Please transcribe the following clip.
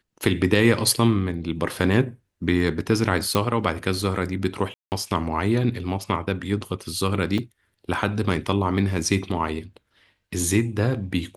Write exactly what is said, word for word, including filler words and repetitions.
في البداية أصلا من البرفانات ب- بتزرع الزهرة، وبعد كده الزهرة دي بتروح لمصنع معين، المصنع ده بيضغط الزهرة دي لحد ما يطلع منها زيت معين. الزيت ده بيكون